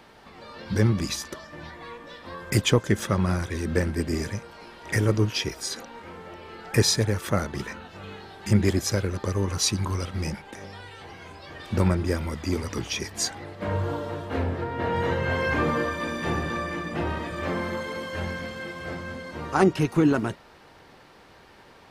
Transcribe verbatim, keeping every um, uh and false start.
Ben visto. E ciò che fa amare e ben vedere è la dolcezza. Essere affabile, indirizzare la parola singolarmente. Domandiamo a Dio la dolcezza. Anche quella mattina